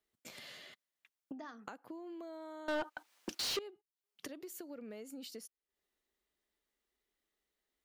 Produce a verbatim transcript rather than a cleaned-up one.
Da. Acum, ce trebuie să urmezi niște